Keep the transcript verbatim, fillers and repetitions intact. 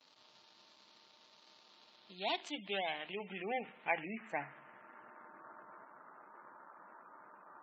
Я тебя люблю, Алиса.